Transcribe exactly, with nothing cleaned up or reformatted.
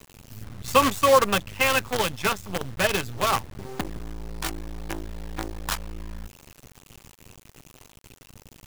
some sort of mechanical adjustable bed as well.